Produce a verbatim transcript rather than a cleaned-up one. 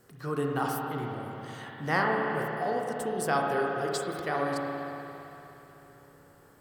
good enough anymore. Now, with all of the tools out there, like Swift Galleries,